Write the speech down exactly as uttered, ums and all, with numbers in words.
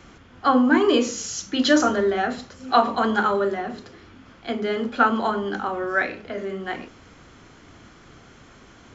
Oh, mine is peaches on the left, of on our left, and then plum on our right, as in like